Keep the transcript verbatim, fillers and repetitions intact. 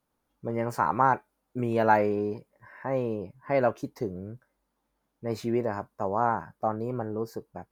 มันยังสามารถมีอะไรให้ให้เราคิดถึงในชีวิตอะครับแต่ว่าตอนนี้มันรู้สึกแบบ